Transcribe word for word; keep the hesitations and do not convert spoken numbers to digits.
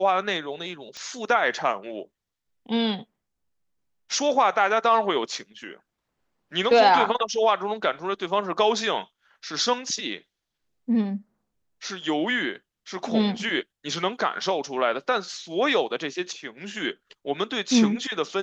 话内容的一种附带产物。嗯，说话大家当然会有情绪，你能从对方的说话之中感出来对方是高兴、是生气、嗯，是犹豫、是恐惧，嗯、你是能感受出来的。但所有的这些情绪，我们对情绪的分